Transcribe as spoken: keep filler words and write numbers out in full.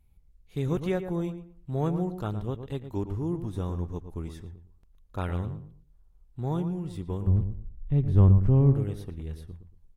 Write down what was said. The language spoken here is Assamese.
শেহতীয়াকৈ মই মোৰ কান্ধত এক গধুৰ বোজা অনুভৱ কৰিছোঁ কাৰণ মই মোৰ জীৱনত এক যন্ত্ৰৰ দৰে চলি আছোঁ।